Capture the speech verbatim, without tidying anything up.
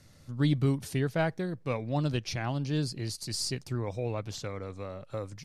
reboot Fear Factor, but one of the challenges is to sit through a whole episode of uh, of